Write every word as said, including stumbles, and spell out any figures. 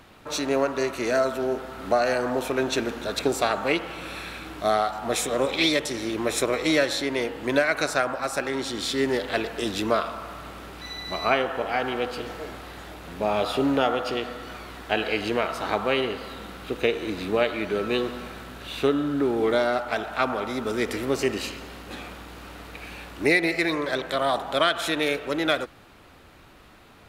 shi ne wanda yake ya zo bayan musulunci a cikin sahabbai. mashru'iyyatihi mashru'iyya shine mina aka samu asalin shi shine al-ijma, ba ayat qur'ani bace ba sunna bace, al-ijma sahabbai ne suka yi ijma'i domin sun lura al'amari ba zai tafi ba sai da shi. mene irin al-qirat qirat shine wani na da